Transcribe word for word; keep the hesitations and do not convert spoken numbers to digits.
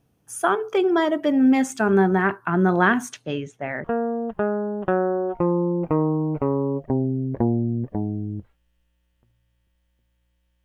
Something might have been missed on the la- on the last phase there.